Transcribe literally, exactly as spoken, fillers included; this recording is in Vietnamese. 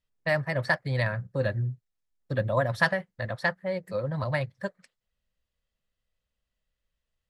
Thế em thấy đọc sách như nào? Tôi định tôi định đổi qua đọc sách ấy, là đọc sách thấy kiểu nó mở mang kiến thức.